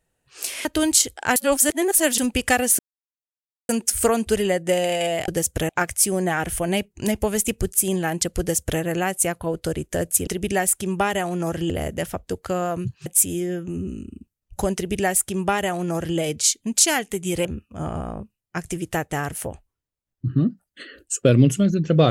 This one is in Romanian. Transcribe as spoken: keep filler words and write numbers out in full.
Atunci, aș vrea să ne înțelegi un pic care sunt fronturile de, despre acțiunea A R F O. Ne-ai, ne-ai povestit puțin la început despre relația cu autoritățile, contribuit la schimbarea unor legi, de faptul că ați contribuit la schimbarea unor legi. În ce alte direcții uh, activitatea A R F O? Uh-huh. Super, mulțumesc de întrebare.